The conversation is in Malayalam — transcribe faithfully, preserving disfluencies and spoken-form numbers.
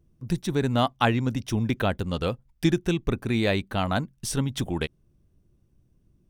വർദ്ധിച്ചുവരുന്ന അഴിമതി ചൂണ്ടിക്കാട്ടുന്നത് തിരുത്തൽ പ്രക്രിയയായി കാണാൻ ശ്രമിച്ചുകൂടെ